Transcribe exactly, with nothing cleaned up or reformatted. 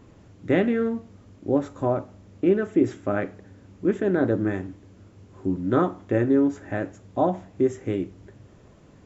Daniel was caught in a fist fight with another man, who knocked Daniel's hat off his head.